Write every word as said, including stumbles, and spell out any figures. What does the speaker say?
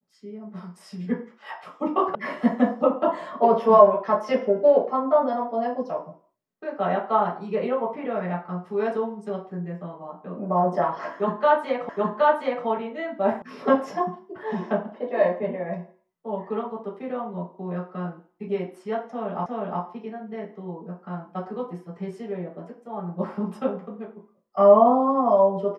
같이 한번 집을 보러 어 좋아. 우리 같이 보고 판단을 한번 해보자고. 그러니까 약간 이게 이런 거 필요해. 약간 구해줘 홈즈 같은 데서 막 몇 맞아. 몇 가지의 거- 몇 가지의 거리는 막 맞아. 필요해, 필요해. 어, 그런 것도 필요한 것 같고, 약간, 그게 지하철 앞, 앞이긴 한데, 또 약간, 나 그것도 있어. 대시벨 약간 측정하는 거, 언제 한번 해볼까? 아, 어, 좋다.